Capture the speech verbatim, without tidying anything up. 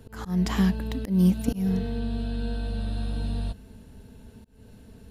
contact beneath you.